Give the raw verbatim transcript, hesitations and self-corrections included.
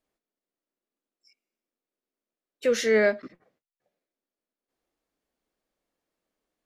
就是